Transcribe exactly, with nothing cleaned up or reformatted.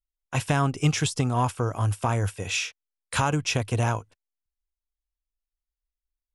I found interesting offer on Firefish. Kadu, check it out.